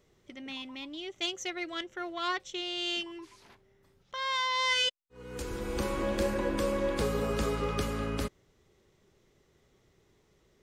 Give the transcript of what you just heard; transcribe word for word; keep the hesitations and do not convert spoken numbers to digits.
to the main menu. Thanks everyone for watching. Bye!